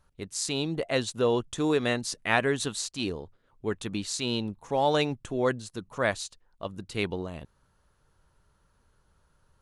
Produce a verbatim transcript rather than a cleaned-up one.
It seemed as though two immense adders of steel were to be seen crawling towards the crest of the tableland.